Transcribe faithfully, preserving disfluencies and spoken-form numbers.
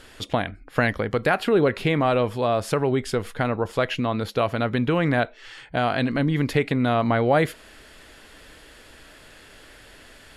was playing, frankly. But that's really what came out of uh, several weeks of kind of reflection on this stuff. And I've been doing that. Uh, and I'm even taking uh, my wife